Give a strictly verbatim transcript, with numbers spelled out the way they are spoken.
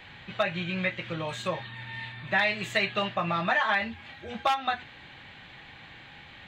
pagiging metikuloso. Dahil isa itong pamamaraan upang mat